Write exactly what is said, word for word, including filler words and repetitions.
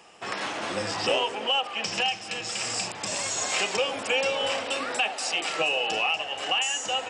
So from Lufkin, Texas, to Bloomfield, New Mexico, out of the land of